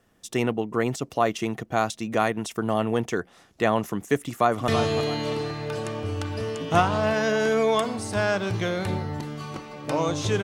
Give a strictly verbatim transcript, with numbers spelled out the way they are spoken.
Sustainable Grain Supply Chain Capacity Guidance for Non-Winter, down from fifty-five hundred. I once had a girl, or should